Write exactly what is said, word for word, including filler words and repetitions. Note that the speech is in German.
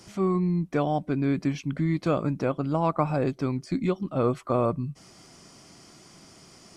Beschaffung der benötigten Güter und deren Lagerhaltung zu ihren Aufgaben.